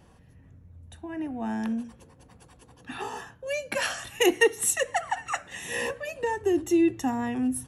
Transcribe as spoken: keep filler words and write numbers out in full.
twenty-one. We got it! We got the two times.